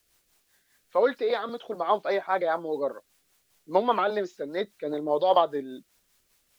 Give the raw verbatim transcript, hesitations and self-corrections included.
فقلت ايه يا عم ادخل معاهم في اي حاجه يا عم واجرب. المهم يا معلم استنيت، كان الموضوع بعد ال...